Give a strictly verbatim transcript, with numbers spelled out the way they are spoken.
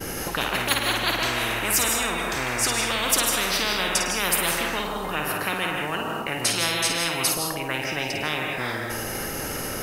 Okay. It's on you. So you might also have to ensure that, yes, there are people who have come and gone, and T I T I was formed in nineteen ninety-nine.